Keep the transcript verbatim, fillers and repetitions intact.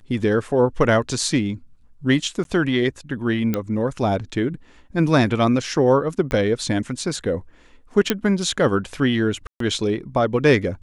He therefore put out to sea, reached the thirty-eighth degree of north latitude, and landed on the shore of the Bay of San Francisco, which had been discovered three years previously by Bodega,